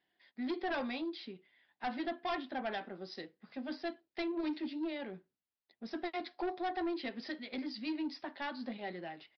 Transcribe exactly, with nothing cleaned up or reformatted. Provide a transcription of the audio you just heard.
Literalmente, a vida pode trabalhar para você, porque você tem muito dinheiro. Você perde completamente. Você, eles vivem destacados da realidade.